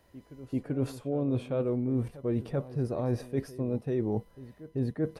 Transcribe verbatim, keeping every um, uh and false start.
He could have sworn the shadow moved, but he kept his eyes fixed on the table. His grip